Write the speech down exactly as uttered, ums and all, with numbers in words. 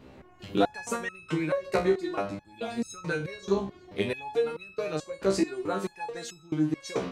La CAS también incluirá el cambio climático y la gestión del riesgo en el ordenamiento de las cuencas hidrográficas de su jurisdicción.